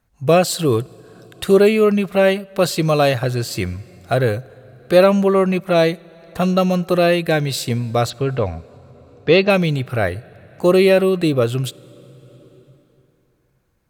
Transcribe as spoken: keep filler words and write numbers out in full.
बास root: थुरैयूरनिफ्राय पचीमलाई हाजोसिम आरो पेरम्बलूरनिफ्राय थन्डामन्तुरई गामिसिम बासफोर दं। बे गामिनिफ्राय करैयारू दैबाज्रुमसिम।